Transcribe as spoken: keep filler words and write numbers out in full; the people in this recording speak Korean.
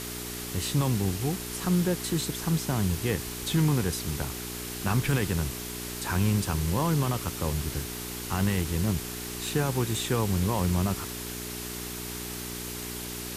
신혼부부 삼백칠십삼 쌍에게 질문을 했습니다. 남편에게는 장인 장모와 얼마나 가까운지를, 아내에게는 시아버지 시어머니와 얼마나 가까운지를